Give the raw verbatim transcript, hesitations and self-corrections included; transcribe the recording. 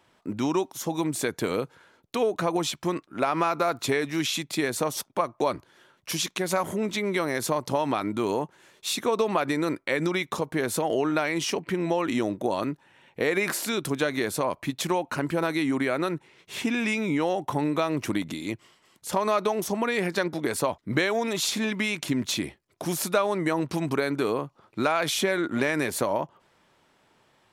누룩 소금 세트, 또 가고 싶은 라마다 제주시티에서 숙박권, 주식회사 홍진경에서 더 만두, 식어도 맛있는 에누리 커피에서 온라인 쇼핑몰 이용권, 에릭스 도자기에서 빛으로 간편하게 요리하는 힐링요 건강조리기, 선화동 소머리 해장국에서 매운 실비 김치, 구스다운 명품 브랜드 라쉘 렌에서